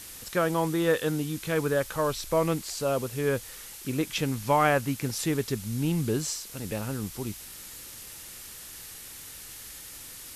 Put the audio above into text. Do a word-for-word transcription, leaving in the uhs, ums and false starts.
what's going on there in the U K with our correspondence, uh, with her election via the Conservative members. Only about one hundred forty